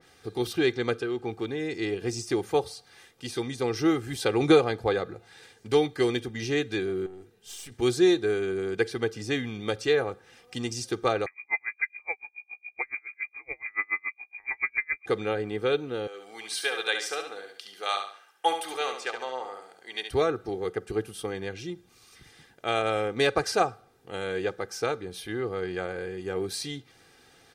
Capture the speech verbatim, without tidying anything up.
construire avec les matériaux qu'on connaît et résister aux forces qui sont mises en jeu vu sa longueur incroyable. Donc on est obligé de supposer, de, d'axiomatiser une matière qui n'existe pas. Alors, comme le Nine Eleven euh, ou une sphère de Dyson euh, qui va entourer entièrement euh, une étoile pour euh, capturer toute son énergie. Euh, mais il n'y a pas que ça. Il euh, n'y a pas que ça, bien sûr. Il y, y a aussi